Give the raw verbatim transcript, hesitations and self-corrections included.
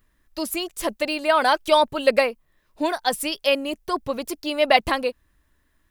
ਤੁਸੀਂ ਛੱਤਰੀ ਲਿਆਉਣਾ ਕਿਉਂ ਭੁੱਲ ਗਏ? ਹੁਣ ਅਸੀਂ ਇੰਨ੍ਹੀ ਧੁੱਪ ਵਿਚ ਕਿਵੇਂ ਬੈਠਾਂਗੇ?